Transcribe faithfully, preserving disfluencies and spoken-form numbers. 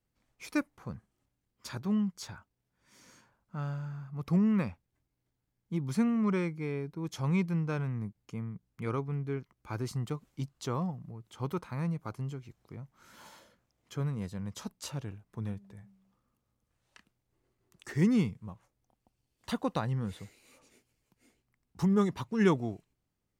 휴대폰, 자동차, 아, 뭐 동네, 이 무생물에게도 정이 든다는 느낌 여러분들 받으신 적 있죠? 뭐 저도 당연히 받은 적 있고요. 저는 예전에 첫 차를 보낼 때 괜히 막 탈 것도 아니면서 분명히 바꾸려고